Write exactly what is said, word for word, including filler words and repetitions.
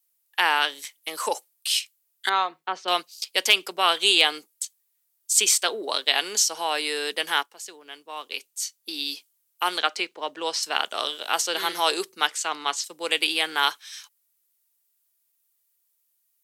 är en chock. Ja. Alltså, jag tänker bara rent sista åren så har ju den här personen varit i andra typer av blåsväder. Alltså mm. han har uppmärksammats för både det ena